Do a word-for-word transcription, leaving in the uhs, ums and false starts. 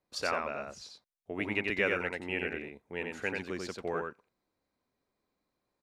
sound baths, where we can get together in a community we intrinsically support